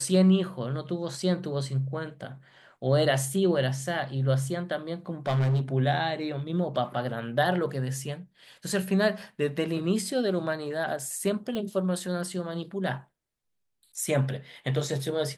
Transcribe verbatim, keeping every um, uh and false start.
cien hijos, no tuvo cien, tuvo cincuenta. O era así o era así, y lo hacían también como para manipular ellos mismos, para agrandar lo que decían. Entonces al final, desde el inicio de la humanidad, siempre la información ha sido manipulada. Siempre. Entonces, si uno decía,